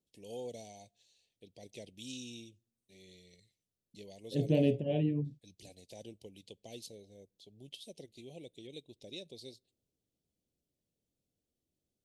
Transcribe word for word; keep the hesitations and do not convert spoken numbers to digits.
Explora, el Parque Arví, eh, llevarlos El a la- planetario. el planetario, el pueblito paisa, o sea, son muchos atractivos a los que a ellos les gustaría. Entonces,